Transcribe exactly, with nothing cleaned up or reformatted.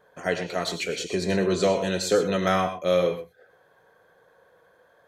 hydrogen concentration, because it's going to result in a certain amount of